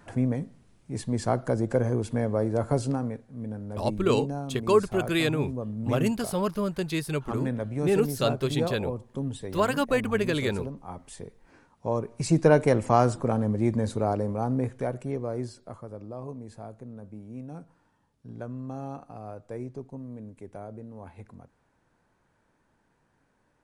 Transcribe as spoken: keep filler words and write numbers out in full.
आठवीं में इस मिसाक का जिक्र है उसमें వైజాఖజ్నా మినన్ నబీలో చెక్అవుట్ ప్రక్రియను మరింత సమర్థవంతం చేసినప్పుడు నేను సంతోషించాను. త్వరగా బయటపడగలిగాను. और इसी तरह के अल्फाज कुरान मजीद ने सूरह आल इमरान में इख्तियार किए. वाइज़ अख़ज़ल्लाहु मिसाक़न नबिय्यीना लम्मा आतैतुकुम मिन किताबिन व हिकमत.